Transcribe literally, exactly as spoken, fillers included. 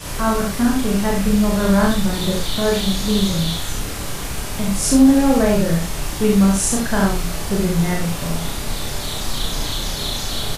Our country had been overrun by the Persian legions, and sooner or later we must succumb to the inevitable.